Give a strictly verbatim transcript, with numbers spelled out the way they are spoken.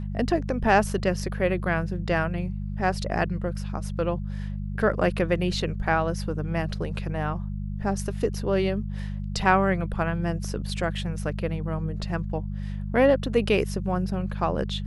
and took them past the desecrated grounds of Downing, past Addenbrooke's Hospital, girt like a Venetian palace with a mantling canal, past the Fitzwilliam, towering upon immense obstructions like any Roman temple, right up to the gates of one's own college,